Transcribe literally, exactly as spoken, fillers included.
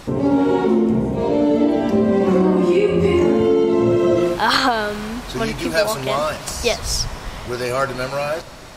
Um, so you do have some lines? Yes. Were they hard to memorize?